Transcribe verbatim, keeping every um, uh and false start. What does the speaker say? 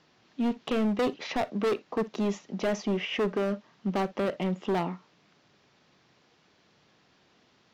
You can bake shortbread cookies just with sugar, butter and flour.